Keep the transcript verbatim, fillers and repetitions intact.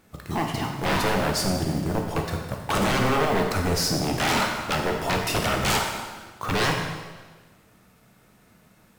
먼저 말씀드린 대로 버텼다. 그러나 못하겠습니다. 라고 버티다가 그래?